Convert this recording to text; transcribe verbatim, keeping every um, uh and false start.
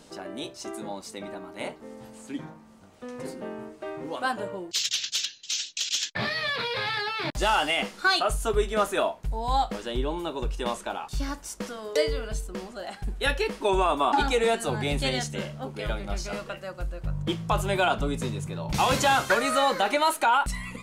ちゃんに質問してみたまでスリー、ワンダホー。じゃあね、はい、早速いきますよ。おお、じゃあいろんなこと来てますから。いやちょっと大丈夫な質問それ。いや結構まあまあいけるやつを厳選して僕選びました。よかったよかったよかった。一発目からどぎついんですけど、葵ちゃんドリゾー抱けますか？